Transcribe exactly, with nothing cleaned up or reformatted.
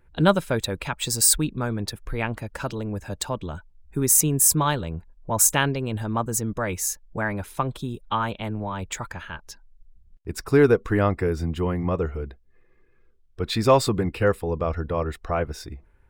Another photo captures a sweet moment of Priyanka cuddling with her toddler, who is seen smiling while standing in her mother's embrace, wearing a funky I N Y trucker hat. It's clear that Priyanka is enjoying motherhood, but she's also been careful about her daughter's privacy.